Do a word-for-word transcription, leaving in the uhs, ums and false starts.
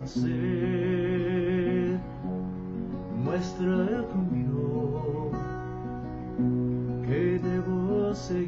Ser muestra el camino que debo seguir.